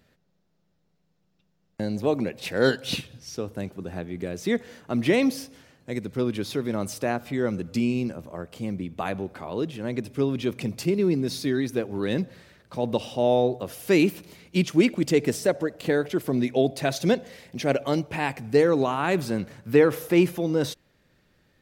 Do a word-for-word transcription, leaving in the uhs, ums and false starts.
And welcome to church. So thankful to have you guys here. I'm James. I get the privilege of serving on staff here. I'm the dean of our Canby Bible College, and I get the privilege of continuing this series that we're in called The Hall of Faith. Each week we take a separate character from the Old Testament and try to unpack their lives and their faithfulness.